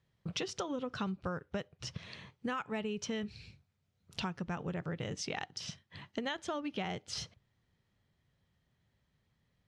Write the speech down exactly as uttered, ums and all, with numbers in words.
just a little comfort, but not ready to talk about whatever it is yet. And that's all we get.